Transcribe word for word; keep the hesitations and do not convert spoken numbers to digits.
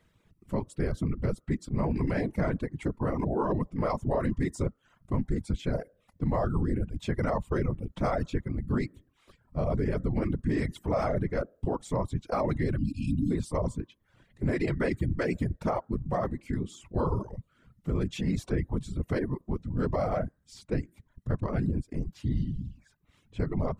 Folks, they have some of the best pizza known to mankind. Take a trip around the world with the mouth-watering pizza from Pizza Shack. The margarita, the chicken Alfredo, the Thai chicken, the Greek. Uh, they have the When the Pigs Fly. They got pork sausage, alligator meat, fish sausage, Canadian bacon, bacon topped with barbecue swirl, Philly cheesesteak, which is a favorite with ribeye steak, pepper, onions, and cheese. Check them out.